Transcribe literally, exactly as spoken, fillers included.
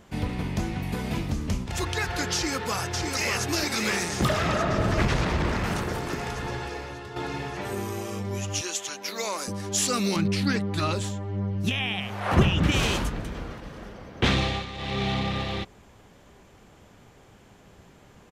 Forget the Cheerbot. There's Mega Man. It was just a drawing. Someone tricked us. Yeah, we did.